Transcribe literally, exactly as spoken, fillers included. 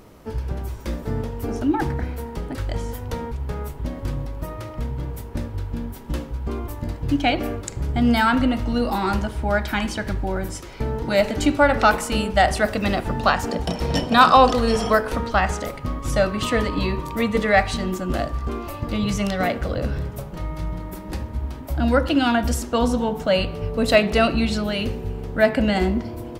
with a marker, like this. Okay, and now I'm gonna glue on the four tiny circuit boards with a two-part epoxy that's recommended for plastic. Not all glues work for plastic, so be sure that you read the directions and that you're using the right glue. I'm working on a disposable plate, which I don't usually recommend.